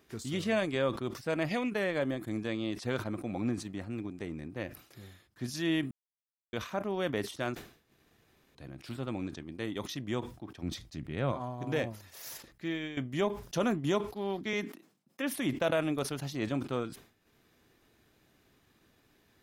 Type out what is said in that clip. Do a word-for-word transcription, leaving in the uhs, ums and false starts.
됐어요. 이게 희한한 게요. 그 부산에 해운대에 가면 굉장히 제가 가면 꼭 먹는 집이 한 군데 있는데 네. 그 집 하루에 매출이 한 되는 줄 서서 먹는 집인데 역시 미역국 정식집이에요. 아. 근데 그 미역 저는 미역국이 뜰 수 있다라는 것을 사실 예전부터